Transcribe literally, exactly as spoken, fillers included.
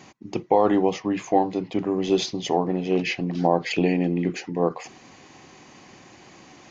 The party was reformed into the resistance organization the Marx-Lenin Luxemburg Front.